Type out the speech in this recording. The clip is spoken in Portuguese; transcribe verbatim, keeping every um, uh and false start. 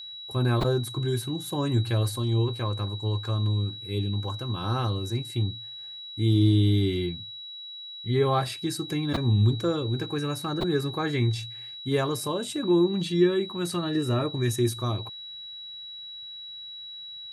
quando ela descobriu isso num sonho, que ela sonhou que ela tava colocando ele no porta-malas, enfim. E, e eu acho que isso tem, né, muita, muita coisa relacionada mesmo com a gente. E ela só chegou um dia e começou a analisar, eu conversei isso com a,